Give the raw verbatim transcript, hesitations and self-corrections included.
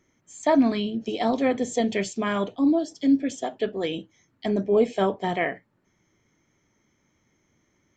Suddenly the elder at the center smiled almost imperceptibly, and the boy felt better.